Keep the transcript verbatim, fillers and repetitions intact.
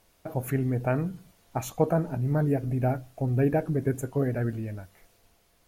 Horrelako filmetan, askotan animaliak dira kondairak betetzeko erabilienak.